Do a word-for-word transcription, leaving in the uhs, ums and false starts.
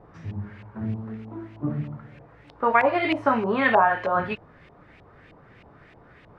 But why are you gonna be so mean about it though? Like you